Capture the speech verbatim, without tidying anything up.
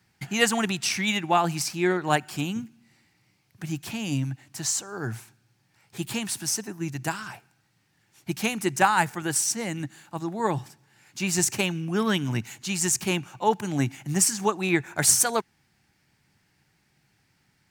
He doesn't want to be treated while he's here like king, but he came to serve. He came specifically to die. He came to die for the sin of the world. Jesus came willingly. Jesus came openly. And this is what we are celebrating.